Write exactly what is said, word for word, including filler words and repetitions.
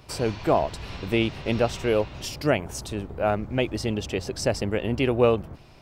So got the industrial strengths to um, make this industry a success in Britain, indeed a world